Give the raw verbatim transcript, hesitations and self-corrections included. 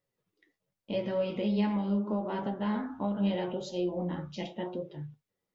Edo ideia moduko bat da hor geratu zaiguna, txertatuta.